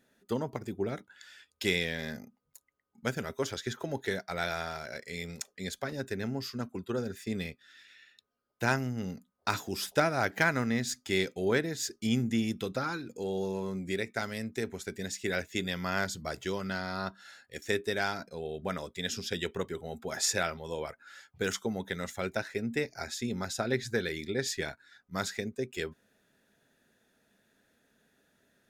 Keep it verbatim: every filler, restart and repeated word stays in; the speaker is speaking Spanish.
tono particular que... Voy a decir una cosa, es que es como que a la, en, en España tenemos una cultura del cine tan ajustada a cánones que o eres indie total o directamente pues te tienes que ir al cine más Bayona, etcétera, o bueno, tienes un sello propio como puede ser Almodóvar, pero es como que nos falta gente así, más Alex de la Iglesia, más gente que